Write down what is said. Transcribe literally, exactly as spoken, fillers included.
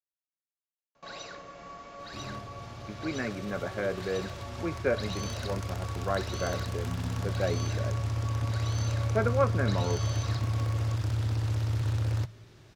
We know you've never heard of him. We certainly didn't want to have to write about him, but there you go. So there was no moral